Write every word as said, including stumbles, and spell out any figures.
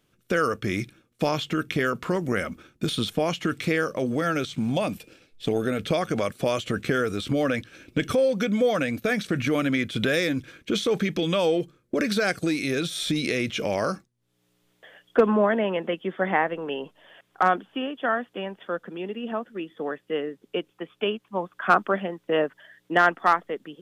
Therapy Foster Care Program. This is Foster Care Awareness Month, so we're going to talk about foster care this morning. Nicole, good morning. Thanks for joining me today. And just so people know, what exactly is C H R? Good morning, and thank you for having me. Um, C H R stands for Community Health Resources. It's the state's most comprehensive nonprofit